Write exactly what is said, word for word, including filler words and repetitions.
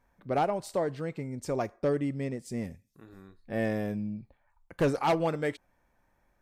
but I don't start drinking until like thirty minutes in. Mm-hmm. And because I want to make